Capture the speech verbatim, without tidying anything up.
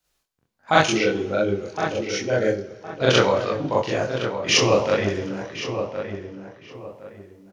Hátsó zsebéből elővett a zsebési megedőt, lecsavarta a kupakját, és odaadta Érénnek, és odaadta Érénnek, és odaadta Érénnek.